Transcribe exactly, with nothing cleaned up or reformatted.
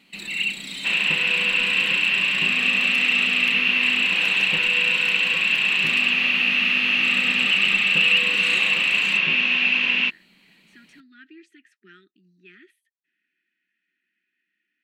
So to love your sex well, yes,